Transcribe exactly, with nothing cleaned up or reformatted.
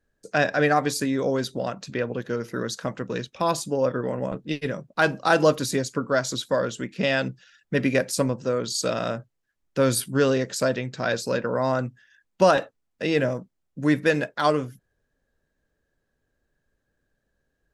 I, I mean, obviously you always want to be able to go through as comfortably as possible. Everyone wants, you know, I'd, I'd love to see us progress as far as we can, maybe get some of those, uh, those really exciting ties later on. But, you know, we've been out of